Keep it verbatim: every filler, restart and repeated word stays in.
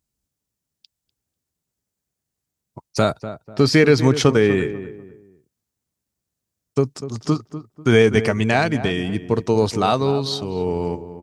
O sea, tú sí eres mucho de, tú- tú- tú- de, de caminar y de ir por todos lados o...